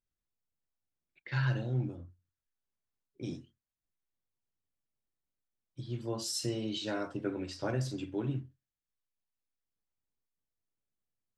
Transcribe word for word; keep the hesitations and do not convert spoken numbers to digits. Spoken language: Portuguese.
Caramba! E, e você já teve alguma história assim de bullying?